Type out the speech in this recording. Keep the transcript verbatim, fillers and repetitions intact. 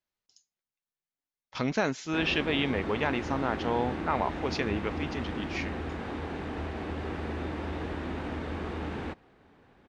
彭赞斯是位于美国亚利桑那州纳瓦霍县的一个非建制地区。